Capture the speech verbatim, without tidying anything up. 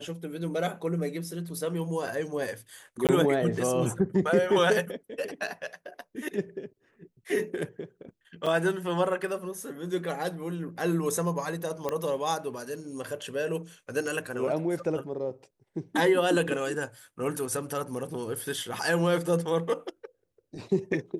شفت فيديو امبارح، كل ما يجيب سيره وسام يقوم وا- قايم واقف. كل ما يقوم يقول واقف اسم اه. وسام قايم واقف. وبعدين في مره كده في نص الفيديو كان قاعد بيقول، قال وسام ابو علي ثلاث مرات ورا بعض، وبعدين ما خدش باله، بعدين قال لك انا قلت وقام وقف وسام ثلاث ثلاث. مرات. ايوه قال لك انا ايه ده، انا قلت وسام ثلاث مرات ما وقفتش، راح قايم واقف ثلاث مرات.